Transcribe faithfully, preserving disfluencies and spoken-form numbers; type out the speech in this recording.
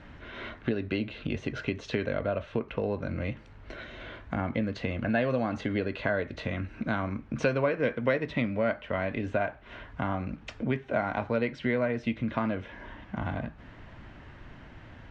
really big year six kids too. They were about a foot taller than me um, in the team, and they were the ones who really carried the team. Um, so the way the, the way the team worked, right, is that um, with uh, athletics relays, you can kind of uh,